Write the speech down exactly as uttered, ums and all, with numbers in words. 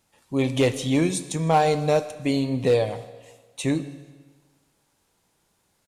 We'll get used to my not being there, too.